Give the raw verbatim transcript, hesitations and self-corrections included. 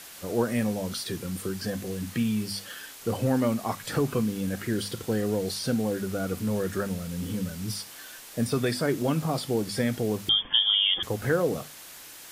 or analogs to them. For example, in bees, the hormone octopamine appears to play a role similar to that of noradrenaline in humans. And so they cite one possible example of parallel.